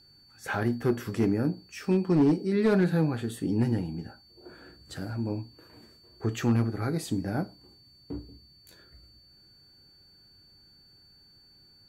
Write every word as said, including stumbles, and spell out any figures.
사 리터 두 개면 충분히 일 년을 사용하실 수 있는 양입니다. 자, 한번 보충을 해보도록 하겠습니다.